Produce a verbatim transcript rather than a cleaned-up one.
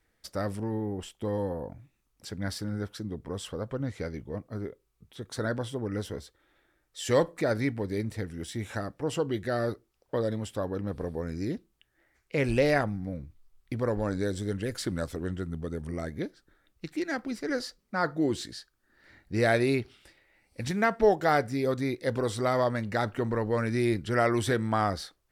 Σταύρου στο, σε μια συνέντευξη του πρόσφατα που είναι έχει αδικό. Ξανά είπα στο πολλές φορές. Σε οποιαδήποτε interviews είχα προσωπικά όταν ήμουν στο ΑΠΟΕΛ με προπονητή, ελέα μου οι προπονητές, δεν είναι έξυπνοι άνθρωποι, δεν είναι τίποτε βλάκες, εκείνα που ήθελες να ακούσεις. Δηλαδή, έτσι να πω κάτι ότι επροσλάβαμε κάποιον προπονητή και λαλούσε εμάς